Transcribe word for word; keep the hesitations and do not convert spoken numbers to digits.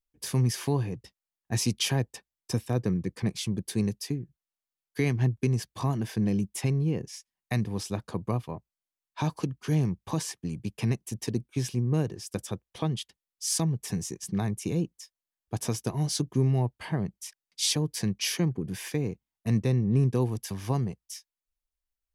from his forehead as he tried to fathom the connection between the two. Graham had been his partner for nearly ten years and was like a brother. How could Graham possibly be connected to the grisly murders that had plunged Somerton since ninety-eight? But as the answer grew more apparent, Shelton trembled with fear and then leaned over to vomit.